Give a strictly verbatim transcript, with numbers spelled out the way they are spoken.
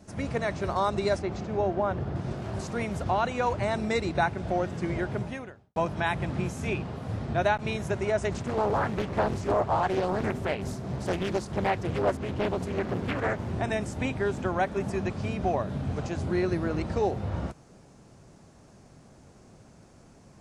Speed Connection on the S H two oh one streams audio and MIDI back and forth to your computer, both Mac and P C. Now that means that the S H two oh one becomes your audio interface. So you just connect a U S B cable to your computer and then speakers directly to the keyboard, which is really, really cool.